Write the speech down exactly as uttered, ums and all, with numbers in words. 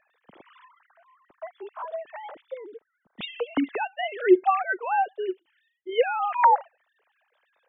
What's the other question? He's got the Harry Potter glasses! Yo!